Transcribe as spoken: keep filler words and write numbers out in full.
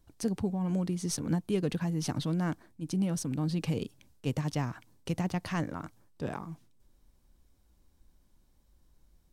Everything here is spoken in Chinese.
这个曝光的目的是什么？那第二个就开始想说，那你今天有什么东西可以给大家给大家看啦？对啊。